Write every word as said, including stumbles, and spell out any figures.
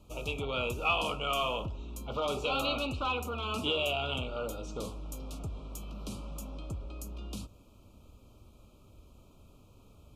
I think it was. Oh no. I probably said Don't even try to pronounce yeah, it. Yeah, I don't know. Alright, let's go.